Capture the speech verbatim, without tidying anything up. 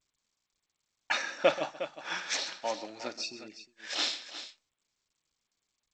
아 농사치.